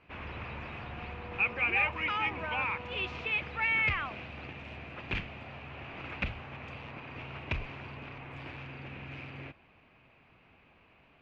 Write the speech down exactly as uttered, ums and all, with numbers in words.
I've got no everything back. You shit round.